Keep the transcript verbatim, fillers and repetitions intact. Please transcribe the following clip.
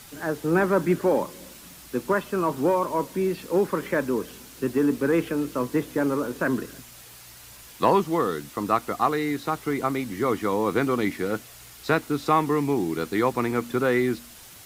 As never before, the question of war or peace overshadows the deliberations of this General Assembly. Those words from Doctor Ali Satri Amid Jojo of Indonesia set the somber mood at the opening of today's